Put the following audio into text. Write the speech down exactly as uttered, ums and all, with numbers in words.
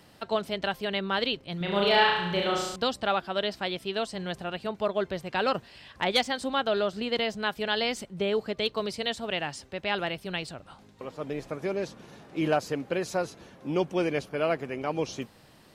Concentración en Madrid en memoria de los dos trabajadores fallecidos en nuestra región por golpes de calor. A ella se han sumado los líderes nacionales de U G T y comisiones obreras. Pepe Álvarez y Unai Sordo. Las administraciones y las empresas no pueden esperar a que tengamos